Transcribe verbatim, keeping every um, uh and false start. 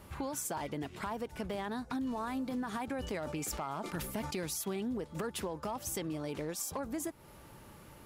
Poolside in a private cabana, unwind in the hydrotherapy spa, perfect your swing with virtual golf simulators, or visit